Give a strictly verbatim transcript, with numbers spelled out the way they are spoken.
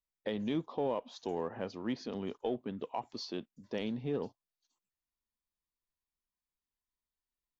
A new Co-op store has recently opened opposite Danehill.